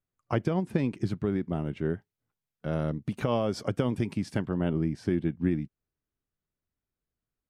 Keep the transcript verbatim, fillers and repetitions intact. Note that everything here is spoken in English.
I don't think is a brilliant manager um, because I don't think he's temperamentally suited really